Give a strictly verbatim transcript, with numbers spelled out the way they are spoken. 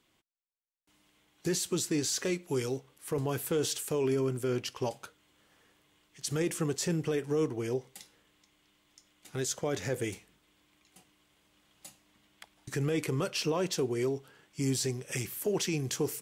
This was the escape wheel from my first folio and verge clock. It's made from a tin plate road wheel and it's quite heavy. You can make a much lighter wheel using a fourteen tooth